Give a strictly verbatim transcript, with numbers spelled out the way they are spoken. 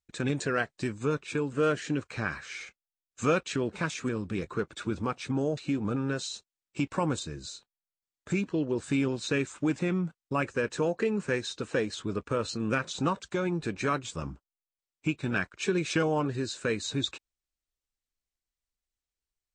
an interactive virtual version of Cash. Virtual Cash will be equipped with much more humanness, he promises. People will feel safe with him, like they're talking face to face with a person that's not going to judge them. He can actually show on his face who's